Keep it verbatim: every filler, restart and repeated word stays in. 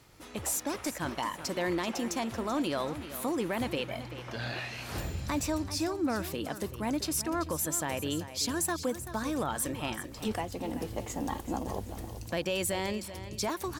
Expect to come back to their nineteen ten Colonial, fully renovated. Dang. Until Jill Murphy of the Greenwich Historical Society shows up with bylaws in hand. You guys are going to be fixing that in a little bit. By day's end, Jeff will